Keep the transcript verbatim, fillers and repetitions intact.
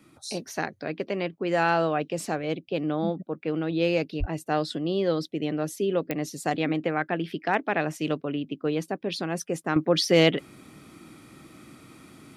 Exacto, hay que tener cuidado, hay que saber que no porque uno llegue aquí a Estados Unidos pidiendo asilo que necesariamente va a calificar para el asilo político, y estas personas que están por ser